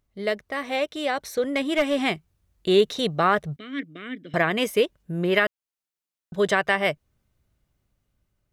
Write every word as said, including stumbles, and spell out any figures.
लगता है कि आप सुन नहीं रहे हैं। एक ही बात बार बार दोहराने से मेरा हो जाता है।